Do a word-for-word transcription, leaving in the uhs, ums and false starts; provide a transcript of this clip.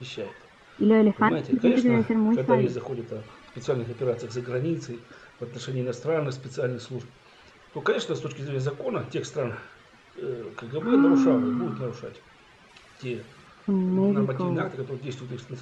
Или элефант действительно muy когда речь заходит о специальных операциях за границей, в отношении иностранных специальных служб, то, конечно, с точки зрения закона, тех стран КГБ нарушал и будет нарушать те нормативные акты, которые действуют в